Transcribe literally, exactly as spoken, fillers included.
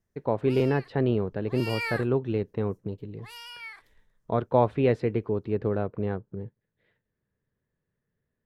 Coffee लेना अच्छा नहीं होता, लेकिन बहुत सारे लोग लेते हैं उठने के लिए। और कॉफ़ी एसिडिक होती है थोड़ा अपने आप में।